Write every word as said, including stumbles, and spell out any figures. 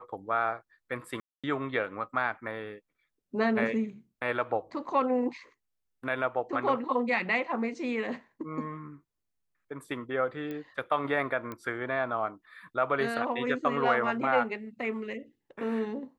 ผมว่าเป็นสิ่งที่ยุ่งเหยิงมากๆในนั่นในสิในระบบทุกคนในระบบทุกมคนนุษย์คงอยากได้ทำให้ชีเลยอืมเป็นสิ่งเดียวที่จะต้องแย่งกันซื้อแน่นอน แล้วบเอริอษัทเขานี้ไปจะต้องซื้อรารวยงวัลที่หมากนึ่งกันเต็มเลยเออ